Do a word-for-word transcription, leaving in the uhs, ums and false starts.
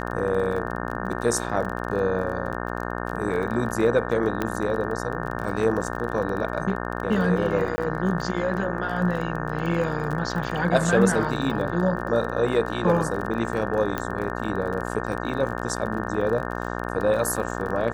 بتسحب لود زيادة، بتعمل لود زيادة مثلا، هل هي مظبوطة ولا لأ؟ يعني هي لو لود زيادة بمعنى إن هي مثلا في حاجة قفشة مثلا مانعة تقيلة، الموضوع. ما هي تقيلة اه مثلا البلي فيها بايظ وهي تقيلة، لفتها تقيلة فبتسحب لود زيادة، فده يأثر في معاك